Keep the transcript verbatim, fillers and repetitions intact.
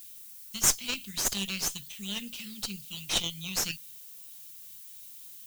This paper studies the prime counting function using